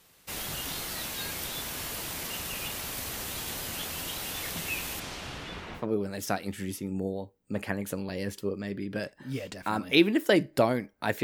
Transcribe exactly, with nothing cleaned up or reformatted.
Probably when they start introducing more mechanics and layers to it, maybe. But yeah, definitely. Um, even if they don't, I feel